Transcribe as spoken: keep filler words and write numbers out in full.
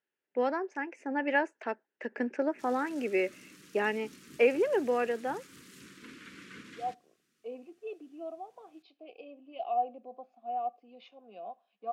Bu adam sanki sana biraz tak takıntılı falan gibi. Yani evli mi bu arada? Ya, evli diye biliyorum ama hiç de evli, aile babası hayatı yaşamıyor. Ya